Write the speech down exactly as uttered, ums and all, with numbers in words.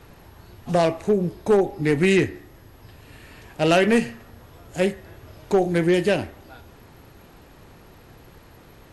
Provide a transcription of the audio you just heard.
ដល់ភូមិគោកនាវាឥឡូវនេះអីគោកនាវាចឹង